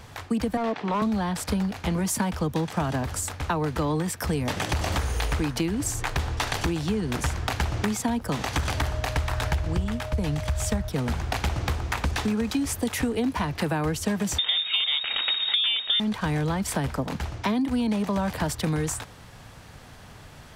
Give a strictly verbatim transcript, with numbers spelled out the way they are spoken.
We develop long-lasting and recyclable products. Our goal is clear: reduce, reuse, recycle. We think circular. We reduce the true impact of our service entire life cycle, and we enable our customers